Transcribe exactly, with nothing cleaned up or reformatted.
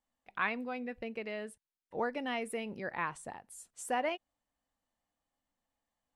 I'm going to think it is organizing your assets. Setting